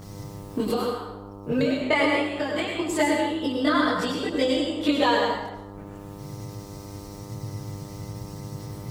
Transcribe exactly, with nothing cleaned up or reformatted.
वाह, मैं पहले कदे कुसै भी इन्ना अजीब नहीं खिलाया।